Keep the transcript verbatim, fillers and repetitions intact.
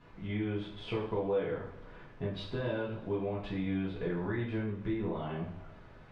use circle layer. Instead, we want to use a region B line